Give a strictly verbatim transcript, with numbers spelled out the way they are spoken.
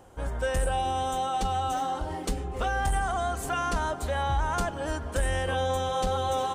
तेरा